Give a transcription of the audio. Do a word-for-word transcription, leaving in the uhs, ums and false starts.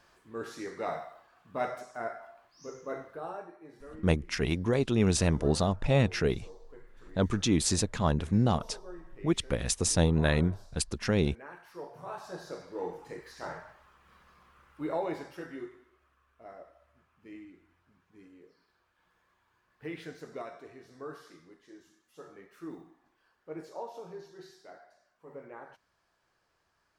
mercy of God. But, uh, but, but God is very... Megtree greatly resembles our pear tree and produces a kind of nut, which bears the same name as the tree. The natural process of growth takes time. We always attribute uh, the, the patience of God to his mercy, which is certainly true, but it's also his respect for the natural